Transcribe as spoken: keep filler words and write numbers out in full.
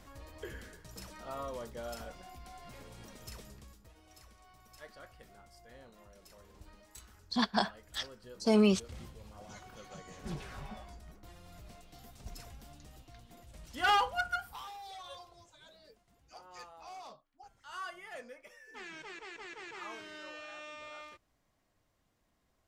Oh my god. Actually, I cannot stand Mario Party. Like, I legit love good people in my life because of that game. Yo, what the f- Oh, I almost had it! Uh, oh, what? Oh, yeah, nigga. I don't even know what happened, but I think